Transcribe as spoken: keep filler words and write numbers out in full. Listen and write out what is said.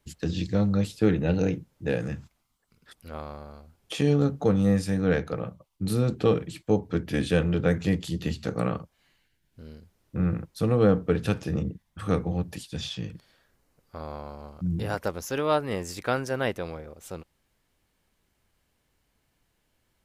きた時間が人より長いんだよね。あ中学校にねん生ぐらいからずっとヒップホップっていうジャンルだけ聞いてきたから、ー、うん。うん、その分やっぱり縦に深く掘ってきたし、あー、いうん、や、多分それはね、時間じゃないと思うよ。その、